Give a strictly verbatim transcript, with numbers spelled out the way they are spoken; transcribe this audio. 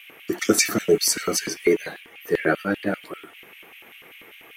They classify themselves as either Theravada or